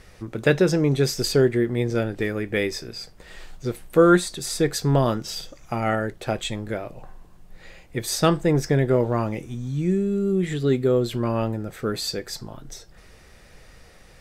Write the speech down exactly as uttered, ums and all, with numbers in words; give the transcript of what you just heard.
But that doesn't mean just the surgery, it means on a daily basis. The first six months are touch and go. If something's going to go wrong, it usually goes wrong in the first six months.